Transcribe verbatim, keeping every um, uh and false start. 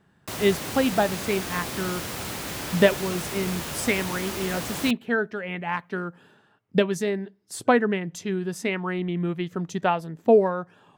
is played by the same actor that was in Sam Raimi. You know, it's the same character and actor that was in Spider-Man two, the Sam Raimi movie from two thousand four,